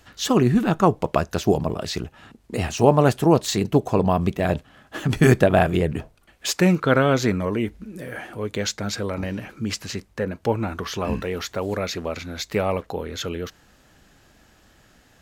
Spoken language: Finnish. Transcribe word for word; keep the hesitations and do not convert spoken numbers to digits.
Se oli hyvä kauppapaikka suomalaisille. Eihän suomalaiset Ruotsiin Tukholmaan mitään myytävää vienyt. Stenka Razin oli oikeastaan sellainen, mistä sitten ponnahduslauta, josta urasi varsinaisesti alkoi, ja se oli jos